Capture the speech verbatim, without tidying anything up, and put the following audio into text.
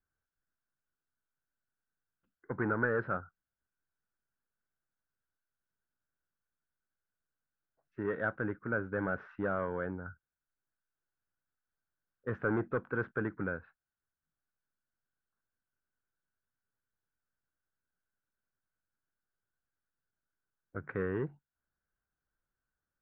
Opíname de esa. Sí, la película es demasiado buena. Está en mi top tres películas. Ok.